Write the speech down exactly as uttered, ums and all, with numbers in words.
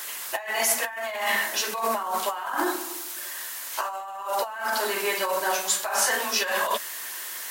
Na jednej strane, že Boh mal plán, plán, ktorý viedol k nášmu spaseniu, že